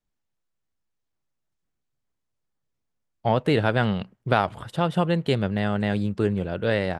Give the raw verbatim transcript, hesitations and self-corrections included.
อ๋อติดครับอย่างแบบชอบชอบเล่นเกมแบบแนวแนวยิงปืนอยู่แล้วด้วยอ่ะ